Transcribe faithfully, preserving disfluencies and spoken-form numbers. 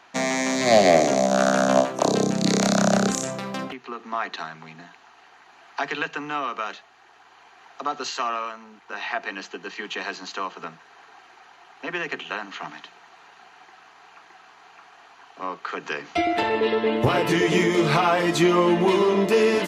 People of my time, Weena. I could let them know about, about the sorrow and the happiness that the future has in store for them. Maybe they could learn from it. Or could they? Why do you hide your wounded